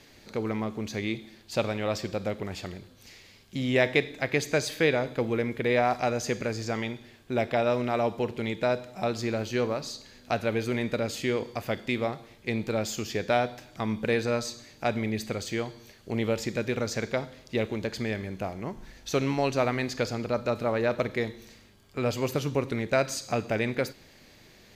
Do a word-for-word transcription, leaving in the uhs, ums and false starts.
que volem aconseguir Cerdanyola, ciutat del coneixement. I aquest, aquesta esfera que volem crear ha de ser precisament la que ha de donar l'oportunitat als i les joves a través d'una interacció efectiva entre societat, empreses, administració, universitat i recerca i el context mediambiental. No? Són molts elements que s'han de treballar perquè les vostres oportunitats, el talent que